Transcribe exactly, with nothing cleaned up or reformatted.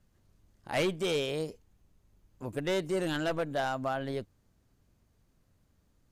అయితే ఒకటే తీరు కనబడ్డా వాళ్ళ